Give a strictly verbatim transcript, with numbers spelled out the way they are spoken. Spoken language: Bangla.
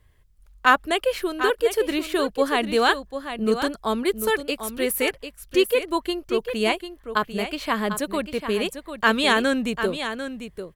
আপনাকে সুন্দর কিছু দৃশ্য উপহার দেওয়া নতুন অমৃতসর এক্সপ্রেসের টিকিট বুকিং প্রক্রিয়ায় আপনাকে সাহায্য করতে পেরে আমি আনন্দিত।